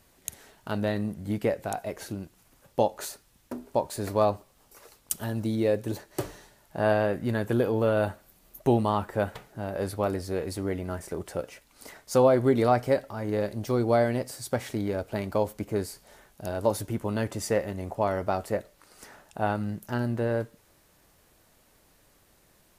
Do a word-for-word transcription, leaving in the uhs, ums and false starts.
and then you get that excellent box box as well, and the uh, the uh, you know the little uh, ball marker uh, as well is a, is a really nice little touch. So I really like it. I uh, enjoy wearing it, especially uh, playing golf, because uh, lots of people notice it and inquire about it. Um, and uh,